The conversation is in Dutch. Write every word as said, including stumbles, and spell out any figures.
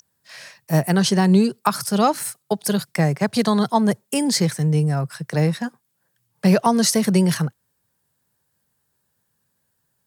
Uh, en als je daar nu achteraf op terugkijkt, heb je dan een ander inzicht in dingen ook gekregen? Ben je anders tegen dingen gaan